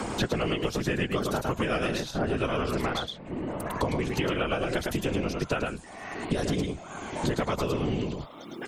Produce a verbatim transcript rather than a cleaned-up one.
económicos y se dedicó a estas propiedades a ayudar a los demás. Convirtió el ala del castillo en un hospital y allí llegaba todo el mundo.